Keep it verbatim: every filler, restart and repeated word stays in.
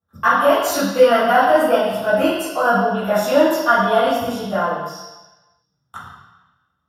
Aquests s'obtenen d'altres diaris petits o de publicacions a diaris digitals.